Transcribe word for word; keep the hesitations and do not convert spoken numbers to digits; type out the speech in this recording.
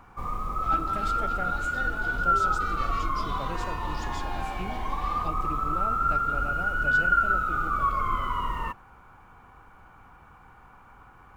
En cas que cap dels aspirants superés el procés selectiu, el tribunal declararà deserta la convocatòria.